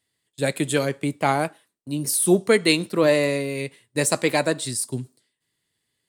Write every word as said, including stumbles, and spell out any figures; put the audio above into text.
Já que o J Y P tá em super dentro é, dessa pegada disco.